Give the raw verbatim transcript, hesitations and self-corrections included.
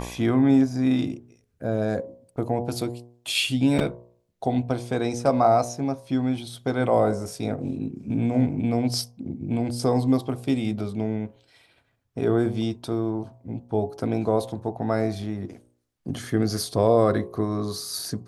filmes e é, foi como uma pessoa que tinha como preferência máxima filmes de super-heróis, assim, eu não, não, não são os meus preferidos, não, eu evito um pouco, também gosto um pouco mais de, de filmes históricos, se